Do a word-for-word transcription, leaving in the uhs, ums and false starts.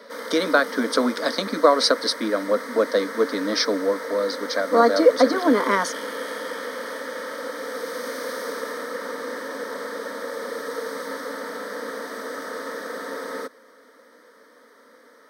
Getting back to it, so we, I think you brought us up to speed on what, what they what the initial work was, which I well, I do I do want to ask.